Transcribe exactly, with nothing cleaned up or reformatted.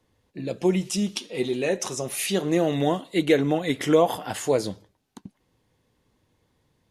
La politique et les lettres en firent néanmoins également éclore à foison.